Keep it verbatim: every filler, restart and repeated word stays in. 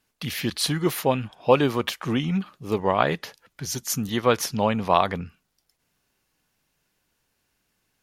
Die vier Züge von "Hollywood Dream: The Ride" besitzen jeweils neun Wagen.